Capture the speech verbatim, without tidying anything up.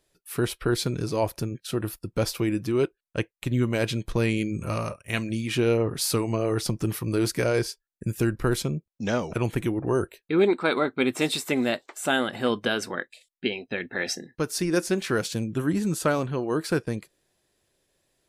first person is often sort of the best way to do it. Like, can you imagine playing uh, Amnesia or Soma or something from those guys in third person? No. I don't think it would work. It wouldn't quite work, but it's interesting that Silent Hill does work being third person. But see, that's interesting. The reason Silent Hill works, I think,